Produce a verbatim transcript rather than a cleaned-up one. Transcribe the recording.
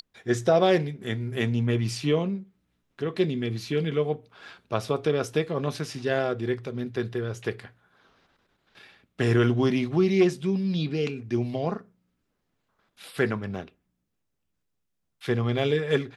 Estaba en, en, en Imevisión, creo que en Imevisión y luego pasó a T V Azteca, o no sé si ya directamente en T V Azteca. Pero el Wiri Wiri es de un nivel de humor fenomenal. Fenomenal. El,